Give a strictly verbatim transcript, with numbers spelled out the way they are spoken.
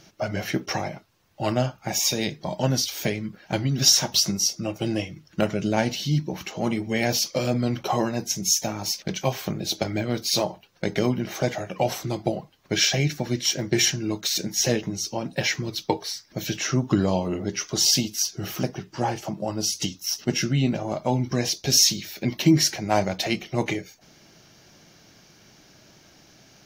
by Matthew Prior. Honor, I say, by honest fame, I mean the substance, not the name, not that light heap of tawny wares, ermine, coronets, and stars, which often is by merit sought, by golden flattered oftener bought, the shade for which ambition looks in Selden's or in Ashmole's books, but the true glory which proceeds, reflected bright from honest deeds, which we in our own breast perceive, and kings can neither take nor give.